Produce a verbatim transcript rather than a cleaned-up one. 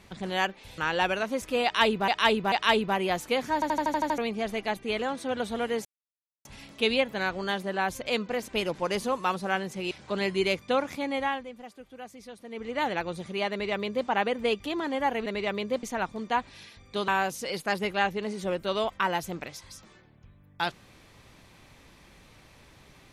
En general, la verdad es que hay, hay, hay varias quejas en las provincias de Castilla y León sobre los olores que vierten algunas de las empresas, pero por eso vamos a hablar enseguida con el director general de Infraestructuras y Sostenibilidad de la Consejería de Medio Ambiente para ver de qué manera de Medio Ambiente pisa la Junta todas estas declaraciones y sobre todo a las empresas.